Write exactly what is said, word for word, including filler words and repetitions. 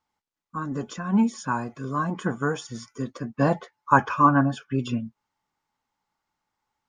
On the Chinese side, the line traverses the Tibet Autonomous Region.